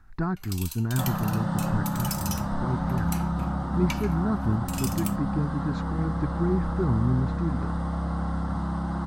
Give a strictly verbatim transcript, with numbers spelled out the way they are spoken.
Doctor was an African local practitioner, white hair, and he said nothing, so Dick began to describe the gray film in the studio.